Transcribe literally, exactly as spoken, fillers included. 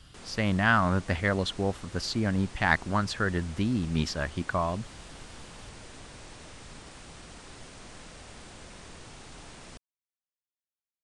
Say now that the hairless wolf of the Seoni pack once herded thee, Misa, he called.